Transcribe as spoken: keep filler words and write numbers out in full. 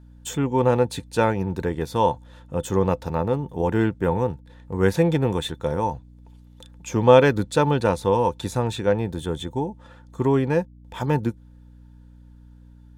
출근하는 직장인들에게서 주로 나타나는 월요일병은 왜 생기는 것일까요? 주말에 늦잠을 자서 기상시간이 늦어지고 그로 인해 밤에 늦